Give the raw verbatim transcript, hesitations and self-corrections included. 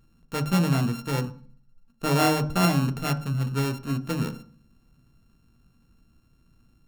D'Artagnan understood, for while replying the captain had raised three fingers.